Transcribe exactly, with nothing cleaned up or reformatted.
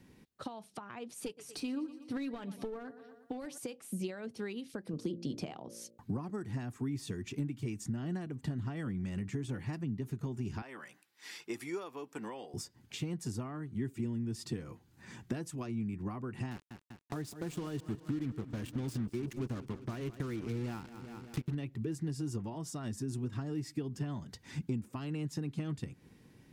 Call five six two, three one four, four six zero three for complete details. Robert Half research indicates nine out of ten hiring managers are having difficulty hiring. If you have open roles, chances are you're feeling this too. That's why you need Robert Half. Our specialized recruiting professionals engage with our proprietary A I to connect businesses of all sizes with highly skilled talent in finance and accounting,